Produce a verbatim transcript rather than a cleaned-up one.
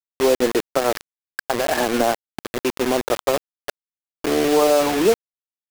والإشراف على أهم المنطقة، ويبقى